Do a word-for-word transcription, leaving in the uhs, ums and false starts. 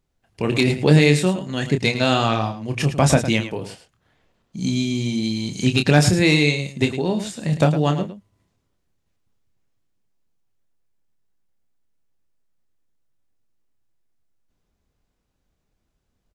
porque después de eso no es que tenga muchos pasatiempos. ¿Y, y qué clases de, de juegos estás jugando?